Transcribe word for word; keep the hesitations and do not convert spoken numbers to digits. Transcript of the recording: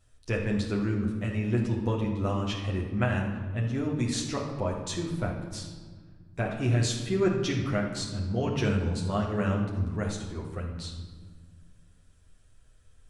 Step into the room of any little-bodied, large-headed man, and you'll be struck by two facts. That he has fewer gimcracks and more journals lying around than the rest of your friends.